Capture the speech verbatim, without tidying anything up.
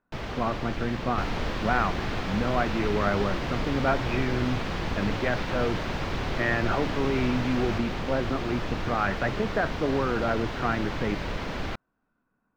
Lost my train of thought. Wow, no idea where I was. Something about June and the guest host, and hopefully you will be pleasantly surprised. I think that's the word I was trying to say.